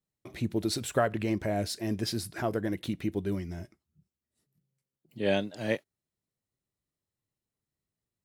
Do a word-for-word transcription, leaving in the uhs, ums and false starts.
people to subscribe to Game Pass, and this is how they're going to keep people doing that. Yeah, and I